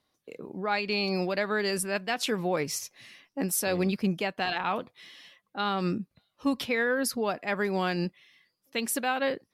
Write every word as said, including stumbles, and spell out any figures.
writing, whatever it is, that that's your voice. And so mm. when you can get that out, um, who cares what everyone thinks about it?